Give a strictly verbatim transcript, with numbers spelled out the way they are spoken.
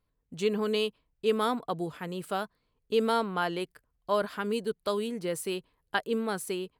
جنہوں نے امام ابو حنیفہ، امام مالک اور حمید الطویل جیسے ائمہ سے